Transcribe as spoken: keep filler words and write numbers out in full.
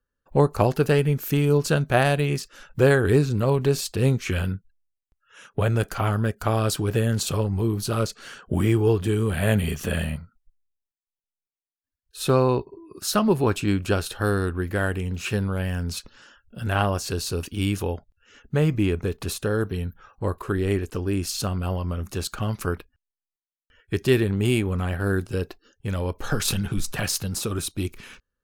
or cultivating fields and paddies, there is no distinction. When the karmic cause within so moves us, we will do anything. So, some of what you just heard regarding Shinran's analysis of evil may be a bit disturbing or create at the least some element of discomfort. It did in me when I heard that, you know, a person who's destined, so to speak,